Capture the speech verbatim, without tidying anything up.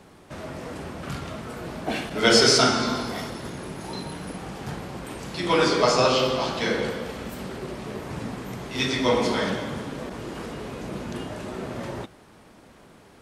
Le verset cinq. Qui connaît ce passage par cœur? Il était quoi, mon frère?